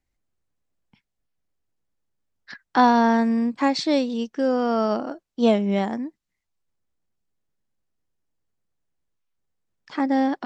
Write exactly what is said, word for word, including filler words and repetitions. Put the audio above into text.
嗯，他是一个演员，他的